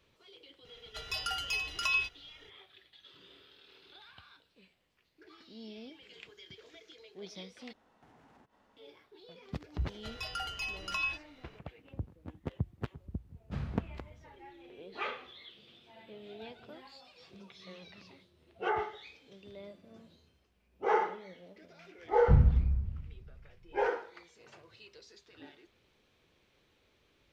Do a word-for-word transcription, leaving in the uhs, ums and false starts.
Y muy sencillo. Y los muñecos que se van a casar. Y legos. Mi papá tiene esos ojitos estelares.